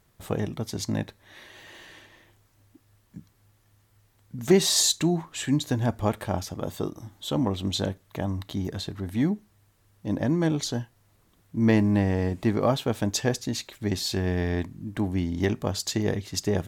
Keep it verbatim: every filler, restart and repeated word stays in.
forældre til sådan et. Hvis du synes, den her podcast har været fed, så må du som sagt gerne give os et review, en anmeldelse. Men øh, det vil også være fantastisk, hvis øh, du vil hjælpe os til at eksistere